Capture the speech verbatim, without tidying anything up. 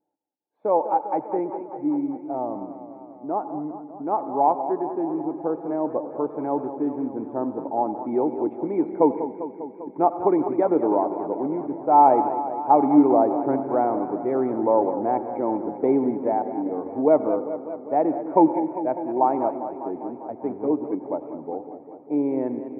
So I, I think the um, not not roster decisions with personnel, but personnel decisions in terms of on field, which to me is coaching. It's not putting together the roster, but when you decide how to utilize Trent Brown or Darian Lowe or Max Jones or Bailey Zappi or whoever, that is coaching. That's lineup decisions. I think those have been questionable. And